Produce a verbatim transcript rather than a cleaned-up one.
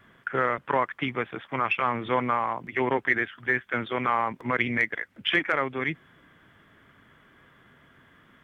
proactivă, să spun așa, în zona Europei de Sud-Est, în zona Mării Negre. Cei care au dorit